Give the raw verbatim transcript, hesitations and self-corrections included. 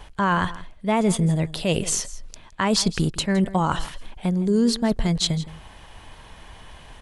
Ah, that is another case. I should be turned off and lose my pension.